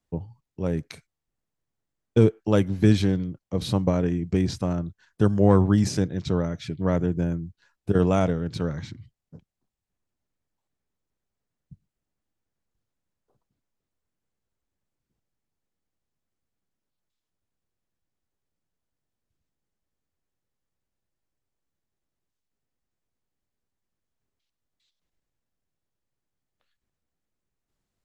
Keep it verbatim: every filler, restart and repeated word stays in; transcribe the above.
like uh, like vision of somebody based on their more recent interaction rather than their latter interaction.